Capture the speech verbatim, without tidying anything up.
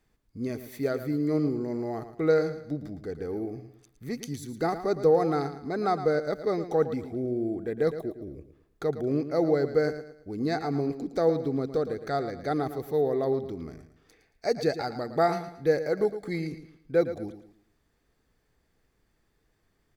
nye fiavi nyɔnu lɔlɔ̃a kple bubu geɖewo. Viki Zugã ƒe dɔwɔna mena be eƒe ŋkɔ ɖi hoo ɖeɖe ko o, ke boŋ ewɔe be wònye ame ŋkutawo dometɔ ɖeka le Ghana fefewɔlawo dome. Edze agbagba ɖe eɖokui ɖe go